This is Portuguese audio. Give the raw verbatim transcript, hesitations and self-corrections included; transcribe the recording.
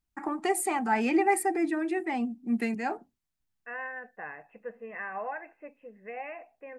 acontecendo. Aí ele vai saber de onde vem, entendeu? Ah, tá. Tipo assim, a hora que você estiver